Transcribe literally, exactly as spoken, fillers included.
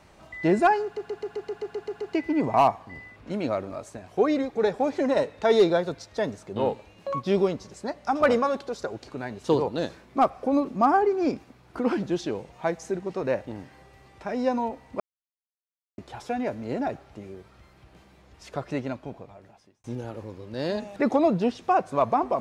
デザイン的には意味があるのはですね、ホイール、これホイールね、タイヤ意外とちっちゃいんですけど、うん、じゅうごインチですね。あんまり今時としては大きくないんですけど、ね、まあこの周りに黒い樹脂を配置することで、うん、タイヤの華奢には見えないっていう視覚的な効果があるらしいです。なるほどね。でこの樹脂パーツはバンバン